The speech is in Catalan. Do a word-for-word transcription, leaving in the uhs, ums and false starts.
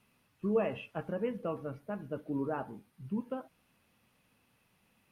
Flueix a través dels estats de Colorado, d'Utah.